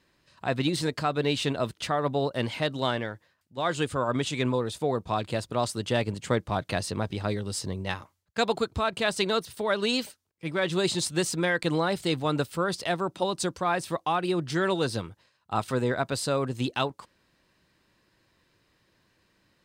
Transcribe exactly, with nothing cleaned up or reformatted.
I've been using a combination of Chartable and Headliner, largely for our Michigan Motors Forward podcast, but also the Jag in Detroit podcast. It might be how you're listening now. A couple quick podcasting notes before I leave. Congratulations to This American Life. They've won the first ever Pulitzer Prize for audio journalism uh, for their episode, The Out.